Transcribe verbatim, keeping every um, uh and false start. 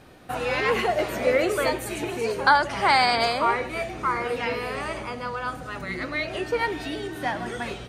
It's very sensitive. Okay. Target cardigan, and then what else am I wearing? I'm wearing H and M jeans that like my